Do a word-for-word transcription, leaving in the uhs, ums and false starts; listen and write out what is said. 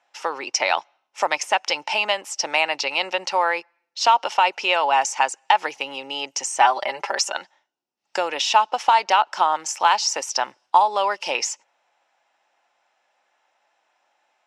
for retail. From accepting payments to managing inventory, Shopify P O S has everything you need to sell in person. Go to shopify.com slash system, all lowercase.